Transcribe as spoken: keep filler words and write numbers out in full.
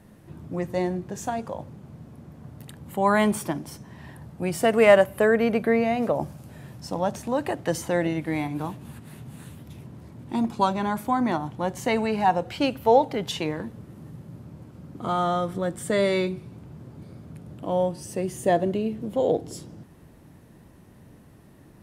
within the cycle. For instance, we said we had a thirty degree angle. So let's look at this thirty degree angle and plug in our formula. Let's say we have a peak voltage here of, let's say, oh, say seventy volts.